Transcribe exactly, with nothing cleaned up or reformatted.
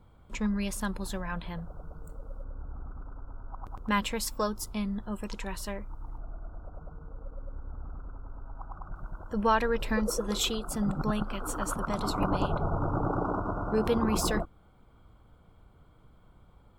Trim reassembles around him. Mattress floats in over the dresser. The water returns to the sheets and the blankets as the bed is remade. Reuben recirculates